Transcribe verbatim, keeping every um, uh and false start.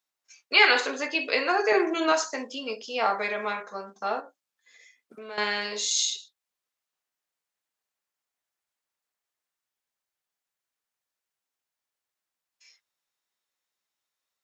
Yeah, nós estamos aqui, nós até temos no nosso cantinho aqui à beira-mar plantado, mas